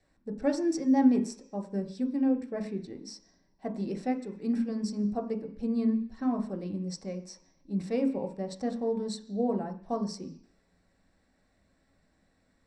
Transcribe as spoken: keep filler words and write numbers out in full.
The presence in their midst of the Huguenot refugees had the effect of influencing public opinion powerfully in the States in favor of their stadtholders' warlike policy.